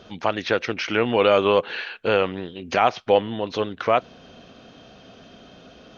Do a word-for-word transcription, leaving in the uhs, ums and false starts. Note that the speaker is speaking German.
fand ich halt schon schlimm oder so ähm, Gasbomben und so ein Quatsch.